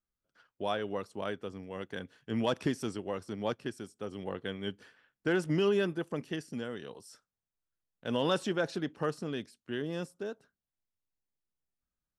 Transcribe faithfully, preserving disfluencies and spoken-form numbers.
why it works, why it doesn't work, and in what cases it works, in what cases it doesn't work. And it, there's a million different case scenarios. And unless you've actually personally experienced it,